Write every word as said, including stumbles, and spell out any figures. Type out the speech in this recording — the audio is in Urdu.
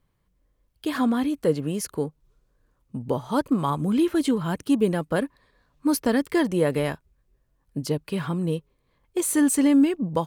کہ ہماری تجویز کو بہت معمولی وجوہات کی بنا پر مسترد کر دیا گیا جبکہ ہم نے اس سلسلے میں بہت